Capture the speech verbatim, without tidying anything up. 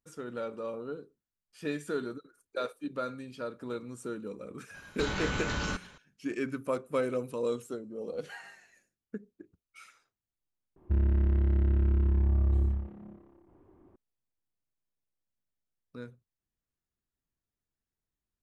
söylerdi abi. Şey söylüyordu. Siyasi Bendi'nin şarkılarını söylüyorlardı. Şey, Edip Akbayram falan söylüyorlar. Ne?